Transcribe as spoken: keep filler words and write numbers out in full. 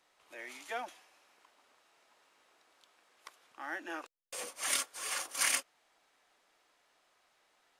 there you go. Alright, now